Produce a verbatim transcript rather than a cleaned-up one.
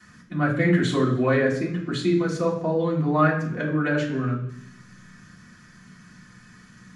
In my fainter sort of way, I seem to perceive myself following the lines of Edward Ashburnham.